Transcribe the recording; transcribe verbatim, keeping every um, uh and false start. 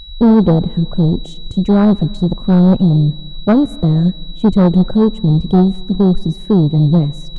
ordered her coach to drive her to the Crown Inn. Once there, she told her coachman to give the horses food and rest.